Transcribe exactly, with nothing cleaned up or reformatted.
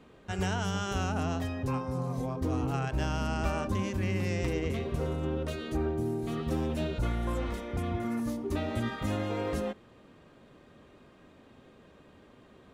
Ana awa bana kire